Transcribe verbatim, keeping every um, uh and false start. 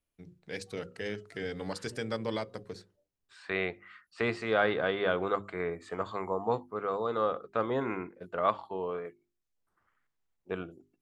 Esto, que, que nomás te estén dando lata, pues. Sí, sí, sí, hay, hay algunos que se enojan con vos, pero bueno, también el trabajo de, del-